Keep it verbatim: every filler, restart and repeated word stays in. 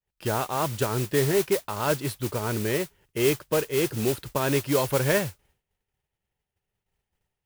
کیا آپ جانتے ہیں کہ آج اس دکان میں ایک پر ایک مفت پانے کی آفر ہے؟